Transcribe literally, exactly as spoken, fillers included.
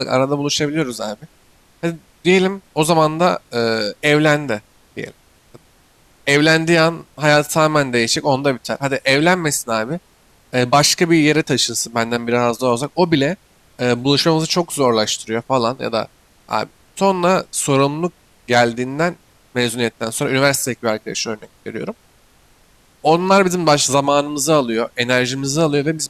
arada buluşabiliyoruz abi. Hadi diyelim o zaman da e, evlendi diyelim. Evlendiği an hayatı tamamen değişik, onda biter. Hadi evlenmesin abi. E, başka bir yere taşınsın, benden biraz daha uzak. O bile e, buluşmamızı çok zorlaştırıyor falan ya da abi. Sonra sorumluluk geldiğinden mezuniyetten sonra üniversitedeki bir arkadaşı örnek veriyorum. Onlar bizim baş zamanımızı alıyor, enerjimizi alıyor ve biz